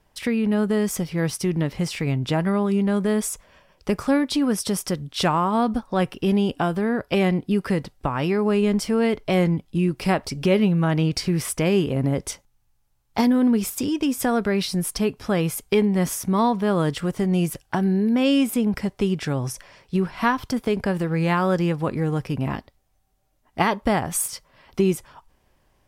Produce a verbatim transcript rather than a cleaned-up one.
history, you know this. If you're a student of history in general, you know this. The clergy was just a job like any other, and you could buy your way into it, and you kept getting money to stay in it. And when we see these celebrations take place in this small village within these amazing cathedrals, you have to think of the reality of what you're looking at. At best, these